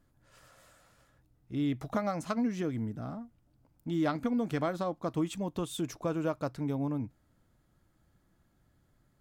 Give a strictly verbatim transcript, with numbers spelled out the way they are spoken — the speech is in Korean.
이 북한강 상류 지역입니다. 이 양평동 개발 사업과 도이치모터스 주가 조작 같은 경우는